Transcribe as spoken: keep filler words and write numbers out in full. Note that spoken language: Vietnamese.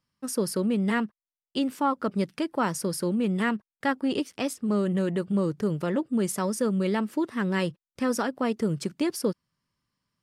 Xổ số miền Nam. Info cập nhật kết quả xổ số miền Nam. ca quy ích ét em en được mở thưởng vào lúc mười sáu giờ mười lăm phút hàng ngày. Theo dõi quay thưởng trực tiếp xổ